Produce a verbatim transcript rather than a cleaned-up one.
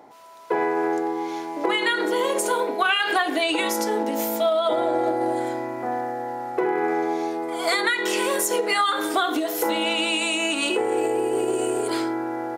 When them things don't work like they used to before, and I can't sweep you off of your feet.